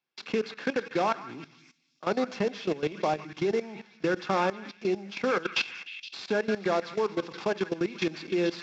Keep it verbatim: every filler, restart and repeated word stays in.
kids could have gotten unintentionally by beginning their time in church studying God's Word with the Pledge of Allegiance is